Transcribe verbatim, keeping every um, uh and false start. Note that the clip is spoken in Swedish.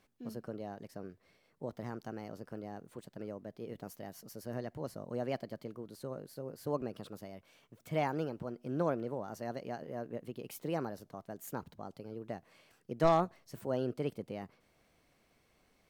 Mm. Och så kunde jag liksom återhämta mig och så kunde jag fortsätta med jobbet utan stress. Och så, så höll jag på så. Och jag vet att jag tillgodo så, så, såg mig, kanske man säger, träningen på en enorm nivå. Alltså jag, jag, jag fick extrema resultat väldigt snabbt på allting jag gjorde. Idag så får jag inte riktigt det.